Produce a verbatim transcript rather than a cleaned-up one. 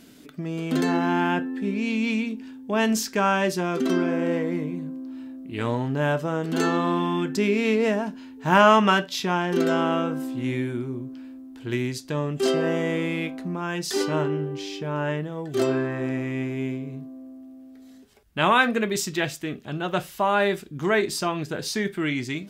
Make me happy when skies are grey. You'll never know, dear, how much I love you. Please don't take my sunshine away. Now I'm going to be suggesting another five great songs that are super easy